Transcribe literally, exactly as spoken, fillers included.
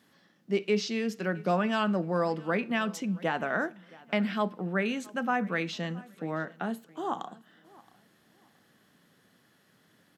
the issues that are going on in the world right now together and help raise the vibration for us all.